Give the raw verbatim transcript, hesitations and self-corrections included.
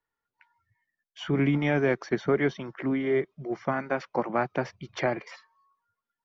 Su línea de accesorios incluye bufandas, corbatas y chales.